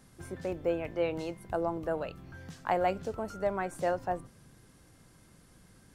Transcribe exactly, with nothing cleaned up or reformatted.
anticipate their, their needs along the way. I like to consider myself as